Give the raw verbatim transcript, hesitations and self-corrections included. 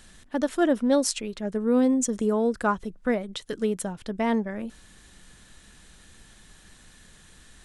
At the foot of Mill Street are the ruins of the old Gothic bridge that leads off to Banbury.